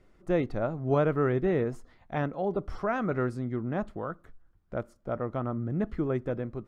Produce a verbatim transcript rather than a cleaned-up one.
data, whatever it is, and all the parameters in your network that's that are gonna manipulate that input